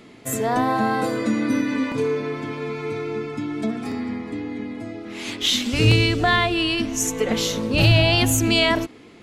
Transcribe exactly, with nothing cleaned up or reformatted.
Шли бои страшнее смерти.